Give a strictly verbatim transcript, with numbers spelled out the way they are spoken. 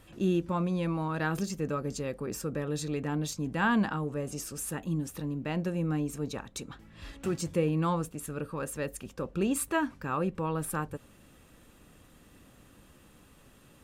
I pominjemo različite događaje koji su obeležili današnji dan, a u vezi su sa inostranim bendovima i izvođačima. Čućete i novosti sa vrhova svetskih top lista, kao i pola sata